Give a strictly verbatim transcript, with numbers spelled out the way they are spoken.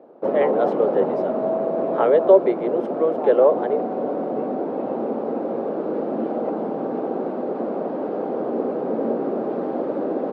and आसलो त्या दिसा हांवें तो बेगीनूच क्लोज केलो आनी